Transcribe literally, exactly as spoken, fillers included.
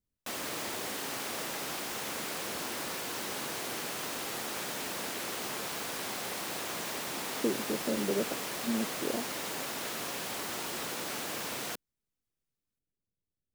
Sí, yo estoy en Bogotá, en mi ciudad.